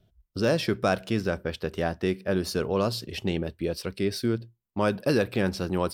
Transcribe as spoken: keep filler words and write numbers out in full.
Az első pár kézzel festett játék először olasz és német piacra készült, majd ezerkilencszáznyolcvanban